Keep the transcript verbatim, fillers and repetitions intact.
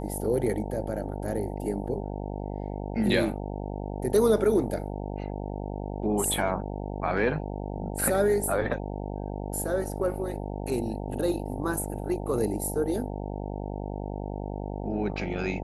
historia ahorita para matar el tiempo. Ya. Y te tengo una pregunta. Pucha, a ver. ¿Sabes, a ver. ¿Sabes cuál fue el rey más rico de la historia? Pucha, yo di.